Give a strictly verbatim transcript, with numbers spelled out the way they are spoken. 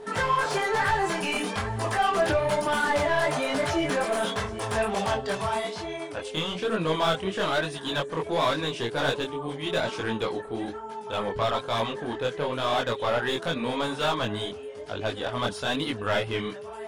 tushen arziki mu kama noma yaƙi na cigaba kar mu manta baya shi. A cikin shirin noma tushen arziki na farko a wannan shekara ta dubu biyu da ashirin da uku za mu fara kawo muku tattaunawa da kwararre kan noman zamani Alhaji Ahmad Sani Ibrahim